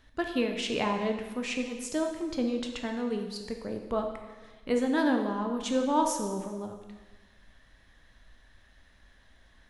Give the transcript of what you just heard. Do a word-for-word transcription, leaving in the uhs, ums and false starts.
But here, she added, for she had still continued to turn the leaves of the great book, is another law which you have also overlooked.